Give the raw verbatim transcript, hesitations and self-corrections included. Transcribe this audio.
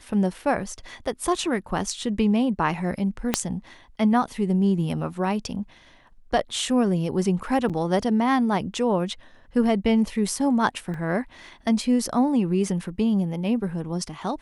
from the first that such a request should be made by her in person, and not through the medium of writing. But surely it was incredible that a man like George, who had been through so much for her, and whose only reason for being in the neighborhood was to help